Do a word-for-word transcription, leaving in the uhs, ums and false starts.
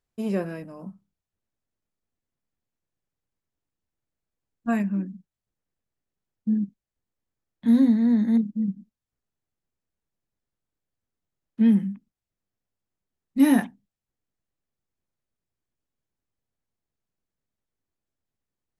いいじゃないの。はいはい。うん。うんうんうんうん。うん。ねえ。